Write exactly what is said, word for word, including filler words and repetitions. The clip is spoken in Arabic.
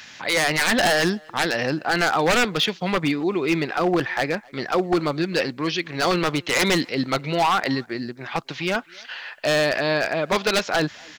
يعني على الاقل على الاقل انا اولا بشوف هما بيقولوا ايه من اول حاجه، من اول ما بنبدا البروجكت، من اول ما بيتعمل المجموعه اللي اللي بنحط فيها. آآ آآ بفضل اسال